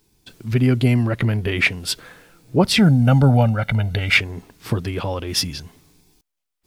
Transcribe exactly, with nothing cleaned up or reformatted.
video game recommendations. What's your number one recommendation for the holiday season?